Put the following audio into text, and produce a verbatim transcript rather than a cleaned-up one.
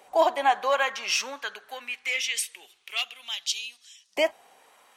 coordenadora adjunta do Comitê Gestor, Pró Brumadinho, de...